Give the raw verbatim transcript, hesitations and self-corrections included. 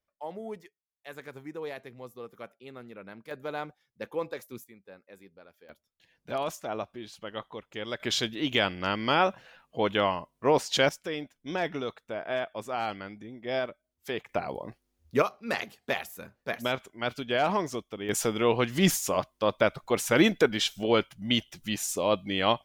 amúgy ezeket a videójáték mozdulatokat én annyira nem kedvelem, de kontextus szinten ez itt belefért. De azt állapítsd meg akkor kérlek, és egy igen nemmel, hogy a Ross Chastain-t meglökte-e az Allmendinger féktávon. Ja, meg, persze, persze. Mert, mert ugye elhangzott a részedről, hogy visszaadta, tehát akkor szerinted is volt mit visszaadnia